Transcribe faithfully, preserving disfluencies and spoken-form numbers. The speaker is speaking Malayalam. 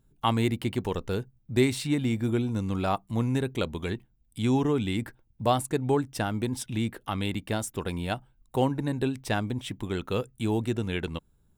അമേരിക്കയ്ക്ക് പുറത്ത്, ദേശീയ ലീഗുകളിൽ നിന്നുള്ള മുൻനിര ക്ലബ്ബുകൾ EuroLeague, basketball champions league Americas തുടങ്ങിയ കോണ്ടിനെന്റൽ ചാമ്പ്യൻഷിപ്പുകൾക്ക് യോഗ്യത നേടുന്നു.